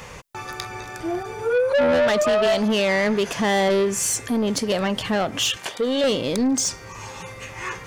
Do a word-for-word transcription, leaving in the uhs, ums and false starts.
Move my T V in here because I need to get my couch cleaned.